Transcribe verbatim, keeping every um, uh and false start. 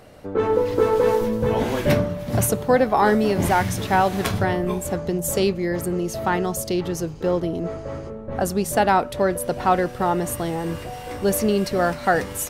A supportive army of Zach's childhood friends have been saviors in these final stages of building, as we set out towards the Powder Promised Land, listening to our hearts